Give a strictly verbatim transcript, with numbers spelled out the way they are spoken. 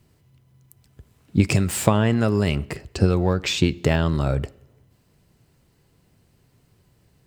You can find the link to the worksheet download